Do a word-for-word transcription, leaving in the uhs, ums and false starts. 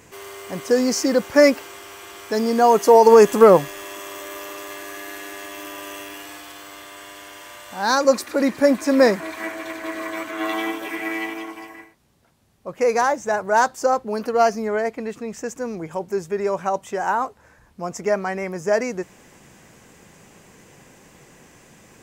Until you see the pink, then you know it's all the way through. That looks pretty pink to me. Okay guys, that wraps up winterizing your air conditioning system. We hope this video helps you out. Once again, my name is Eddie.